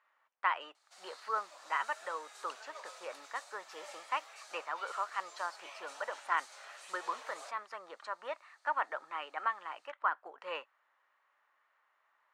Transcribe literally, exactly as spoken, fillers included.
Tại địa phương đã bắt đầu tổ chức thực hiện các cơ chế chính sách để tháo gỡ khó khăn cho thị trường bất động sản. mười bốn phần trăm doanh nghiệp cho biết các hoạt động này đã mang lại kết quả cụ thể.